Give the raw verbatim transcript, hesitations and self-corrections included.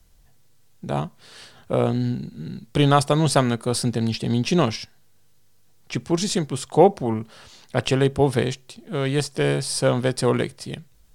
Da? Prin asta nu înseamnă că suntem niște mincinoși, ci pur și simplu scopul acelei povești este să învețe o lecție.